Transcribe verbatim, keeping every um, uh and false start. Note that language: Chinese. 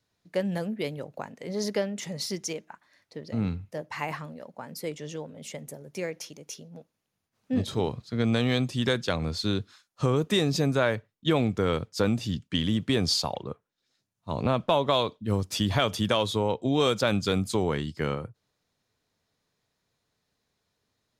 跟能源有关的，就是跟全世界吧，对不对？嗯，的排行有关，所以就是我们选择了第二题的题目。嗯、没错，这个能源题在讲的是核电现在用的整体比例变少了。好，那报告有提还有提到说，乌俄战争作为一个